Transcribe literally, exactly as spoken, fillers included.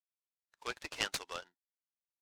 Click the Cancel button.